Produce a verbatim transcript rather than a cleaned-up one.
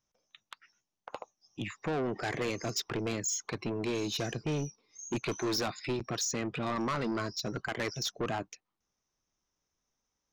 I fou un carrer dels primers que tingué jardí i que posà fi per sempre a la mala imatge de carrer descurat.